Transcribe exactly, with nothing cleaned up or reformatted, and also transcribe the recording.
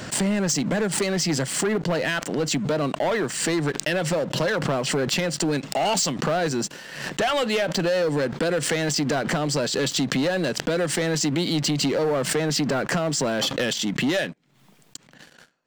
Fantasy. Better Fantasy is a free-to-play app that lets you bet on all your favorite N F L player props for a chance to win awesome prizes. Download the app today over at better fantasy dot com slash S G P N. That's betterfantasy, B E T T O R fantasy dot com slash S G P N.